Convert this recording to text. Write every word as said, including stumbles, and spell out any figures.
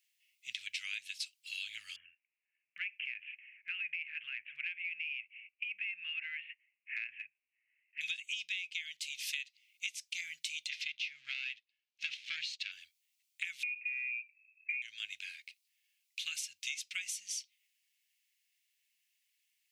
into a drive that's all your own. Brake kits, L E D headlights, whatever you need, eBay Motors has it. And with eBay Guaranteed Fit, it's guaranteed to fit your ride the first time, every day, your money back. Plus, at these prices,